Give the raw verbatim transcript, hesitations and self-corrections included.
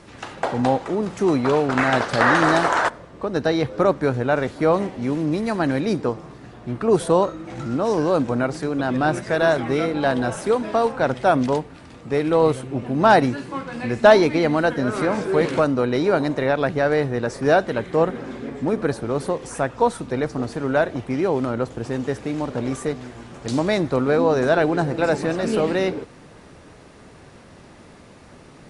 como un chullo, una chalina, con detalles propios de la región y un niño Manuelito. Incluso no dudó en ponerse una máscara de la nación Paucartambo de los Ucumari. El detalle que llamó la atención fue cuando le iban a entregar las llaves de la ciudad, el actor, muy presuroso, sacó su teléfono celular y pidió a uno de los presentes que inmortalice el momento, luego de dar algunas declaraciones sobre